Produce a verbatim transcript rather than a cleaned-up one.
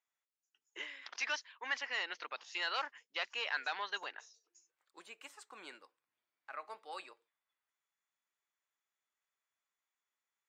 Chicos, un mensaje de nuestro patrocinador, ya que andamos de buenas. Oye, ¿qué estás comiendo? Arroz con pollo.